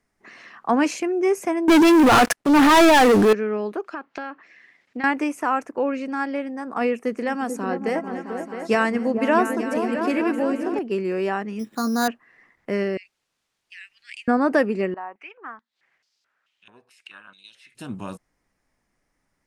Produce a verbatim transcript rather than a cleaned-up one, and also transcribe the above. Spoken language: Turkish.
Ama şimdi senin dediğin gibi artık bunu her yerde görür olduk. Hatta neredeyse artık orijinallerinden ayırt edilemez halde. Yani bu biraz da tehlikeli bir boyuta da geliyor. Yani insanlar e, yani buna inanabilirler değil mi? Evet, yani gerçekten bazı